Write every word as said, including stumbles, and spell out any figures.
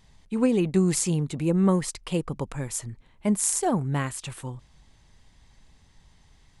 You really do seem to be a most capable person, and so masterful.